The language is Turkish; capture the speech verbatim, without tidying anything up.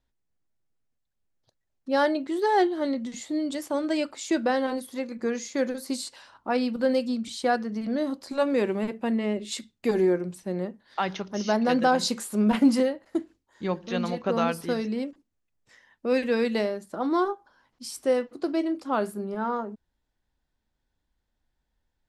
Yani güzel, hani düşününce sana da yakışıyor. Ben hani sürekli görüşüyoruz. Hiç ay bu da ne giymiş ya dediğimi hatırlamıyorum. Hep hani şık görüyorum seni. Ay çok Hani teşekkür benden daha ederim. şıksın bence. Yok canım, o Öncelikle onu kadar değil. söyleyeyim. Öyle öyle. Ama işte bu da benim tarzım ya.